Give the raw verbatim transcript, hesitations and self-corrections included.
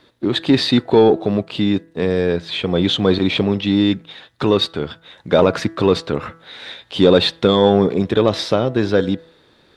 Eu esqueci qual- como que é, se chama isso, mas eles chamam de cluster, Galaxy Cluster, que elas estão entrelaçadas ali